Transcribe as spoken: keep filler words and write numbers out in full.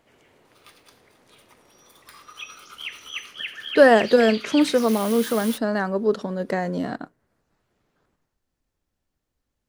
对对，充实和忙碌是完全两个不同的概念。